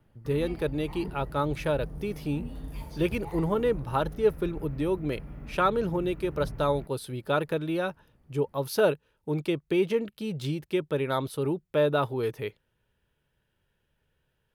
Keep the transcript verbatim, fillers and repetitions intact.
अध्ययन करने की आकांक्षा रखती थीं, लेकिन उन्होंने भारतीय फ़िल्म उद्योग में शामिल होने के प्रस्तावों को स्वीकार कर लिया, जो अवसर उनके पेजेंट की जीत के परिणामस्वरूप पैदा हुए थे।